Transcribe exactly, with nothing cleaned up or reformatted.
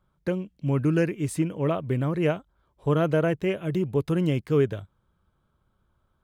ᱢᱤᱫᱴᱟᱝ ᱢᱚᱰᱩᱞᱟᱨ ᱤᱥᱤᱱ ᱚᱲᱟᱜ ᱵᱮᱱᱟᱣ ᱨᱮᱭᱟᱜ ᱦᱚᱨᱟ ᱫᱟᱨᱟᱭᱛᱮ ᱟᱹᱰᱤ ᱵᱚᱛᱚᱨᱤᱧ ᱟᱹᱭᱠᱟᱹᱣ ᱮᱫᱟ ᱾